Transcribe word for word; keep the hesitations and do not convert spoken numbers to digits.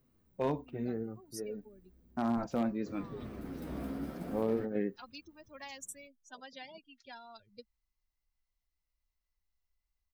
Okay okay. हाँ हाँ समझ गई समझ गई। ऑलराइट। अभी तुम्हें थोड़ा ऐसे समझ आया कि क्या डिफ...